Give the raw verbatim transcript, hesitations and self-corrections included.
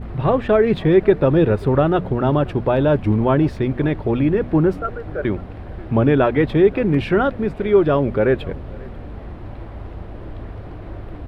ભાવશાળી છે કે તમે રસોડાના ખૂણામાં છુપાયેલા જૂનવાણી સિંકને ખોલીને પુનઃસ્થાપિત કર્યું. મને લાગે છે કે નિષ્ણાત મિસ્ત્રીઓ જ આવું કરે છે.